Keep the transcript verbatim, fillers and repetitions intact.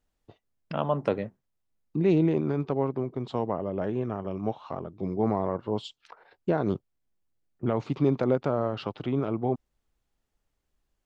اه منطقي. ليه؟ لان انت برضو ممكن تصاب على العين، على المخ، على الجمجمة، على الراس. يعني لو في اتنين تلاتة شاطرين قلبهم